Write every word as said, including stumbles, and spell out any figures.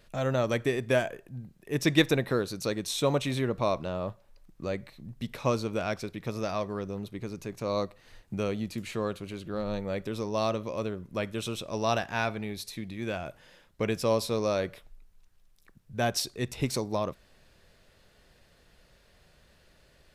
I don't know, like the, that it's a gift and a curse. It's like it's so much easier to pop now, like because of the access, because of the algorithms, because of TikTok, the YouTube Shorts, which is growing. Like there's a lot of other, like there's just a lot of avenues to do that. But it's also like that's it takes a lot of